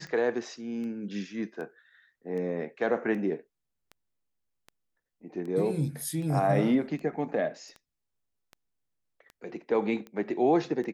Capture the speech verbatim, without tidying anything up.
escreve assim, digita, é, quero aprender. Entendeu? Sim, sim. Aí uhum. o que que acontece? Vai ter que ter alguém, vai ter, hoje vai ter